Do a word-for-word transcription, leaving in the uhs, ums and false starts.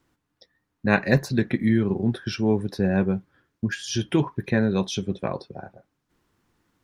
Na ettelijke uren rondgezworven te hebben, moesten ze toch bekennen dat ze verdwaald waren.